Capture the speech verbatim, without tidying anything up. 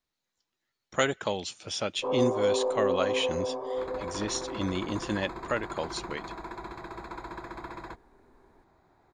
Protocols for such inverse correlations exist in the Internet Protocol Suite.